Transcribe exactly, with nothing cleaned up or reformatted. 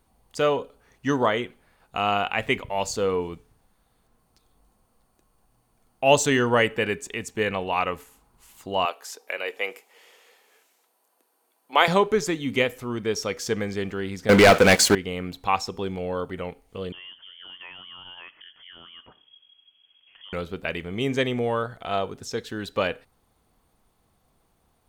So you're right. Uh, I think also, also you're right that it's it's been a lot of flux, and I think my hope is that you get through this like Simmons injury. He's going to be out the next three games, possibly more. We don't really know what that even means anymore uh, with the Sixers, but